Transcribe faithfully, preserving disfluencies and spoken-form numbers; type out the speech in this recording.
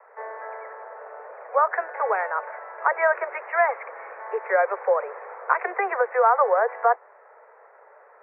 Welcome to Wearing-Up. Idyllic and picturesque, if you're over forty. I can think of a few other words, but